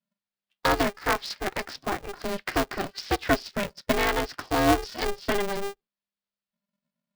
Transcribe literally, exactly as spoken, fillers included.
Other crops for export include cocoa, citrus fruits, bananas, cloves, and cinnamon.